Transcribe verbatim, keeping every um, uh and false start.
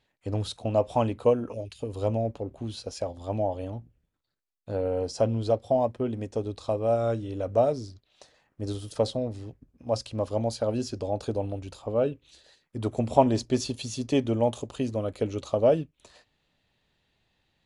Et donc, ce qu'on apprend à l'école, entre vraiment, pour le coup, ça sert vraiment à rien. Euh, ça nous apprend un peu les méthodes de travail et la base. Mais de toute façon, vous- moi, ce qui m'a vraiment servi, c'est de rentrer dans le monde du travail et de comprendre les spécificités de l'entreprise dans laquelle je travaille.